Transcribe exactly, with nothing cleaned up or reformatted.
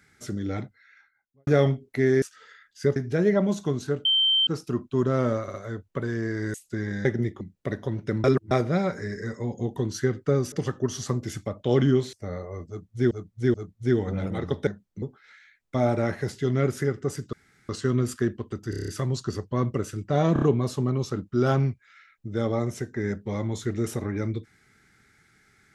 similar. Y aunque ya llegamos con cierta estructura eh, pre, este, técnico, precontemplada eh, o, o con ciertos recursos anticipatorios, uh, digo, digo, digo, en el marco técnico, ¿no? Para gestionar ciertas situaciones que hipotetizamos que se puedan presentar o más o menos el plan de avance que podamos ir desarrollando